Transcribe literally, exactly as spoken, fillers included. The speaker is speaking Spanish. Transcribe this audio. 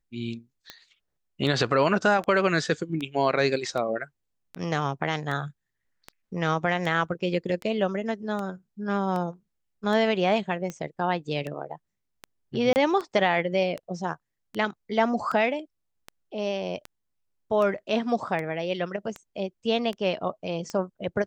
Y, y no sé, pero vos no estás de acuerdo con ese feminismo radicalizado, ¿verdad? No, para nada. No, para nada, porque yo creo que el hombre no, no, no, no debería dejar de ser caballero, ¿verdad? Y de Ujú, demostrar de, o sea, la, la mujer eh, por, es mujer, ¿verdad? Y el hombre pues eh, tiene que o- eh, so- eh,